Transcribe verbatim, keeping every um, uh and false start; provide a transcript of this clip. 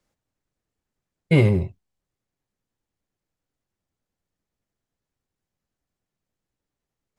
ええ、